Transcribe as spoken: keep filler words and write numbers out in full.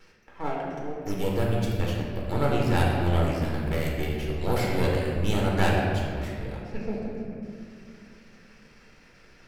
Ugye Da Vinci festette a Mona Lisát, Mona Lisának rejtélyes a mosolya, milyen a Da Vinci mosolya?